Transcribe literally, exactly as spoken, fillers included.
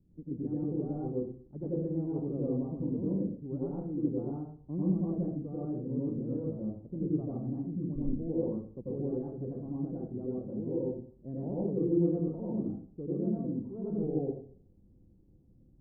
An example of that was I got to hang out with uh, Marconi Gomez, who were actually the last uncontacted tribes in North America. I think it was about nineteen twenty-four before they actually had contact with the outside world, and also they were never colonized. So they have an incredible